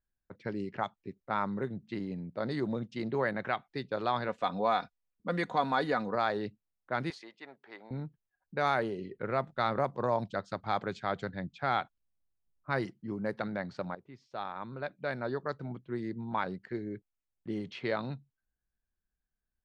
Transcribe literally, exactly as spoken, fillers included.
พัชรีครับติดตามเรื่องจีนตอนนี้อยู่เมืองจีนด้วยนะครับที่จะเล่าให้เราฟังว่ามันมีความหมายอย่างไรการที่สีจิ้นผิงได้รับการรับรองจากสภาประชาชนแห่งชาติให้อยู่ในตำแหน่งสมัยที่สามและได้นายกรัฐมนตรีใหม่คือหลี่เฉียง